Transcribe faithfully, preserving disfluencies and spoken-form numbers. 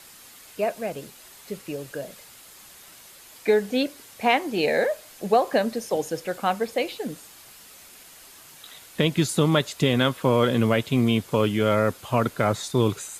Get ready to feel good. Gurdeep Pandya, welcome to Soul Sister Conversations. Thank you so much, Dana, for inviting me for your podcast, Soul